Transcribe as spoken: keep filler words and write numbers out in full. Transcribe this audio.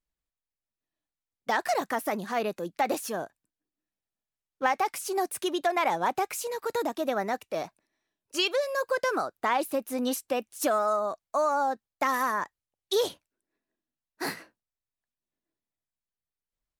だから傘に入れと言ったでしょう。私の付き人なら私のことだけではなくて、自分のことも大切にしてちょうだい。